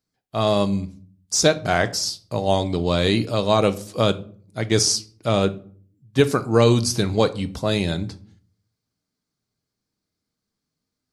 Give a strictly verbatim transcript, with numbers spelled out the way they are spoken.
um, setbacks along the way, a lot of, uh, I guess, uh, different roads than what you planned.